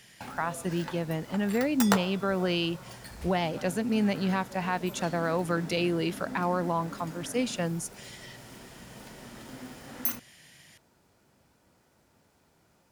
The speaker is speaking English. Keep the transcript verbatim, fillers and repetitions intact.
Reciprocity given in a very neighborly way. Doesn't mean that you have to have each other over daily for hour-long conversations.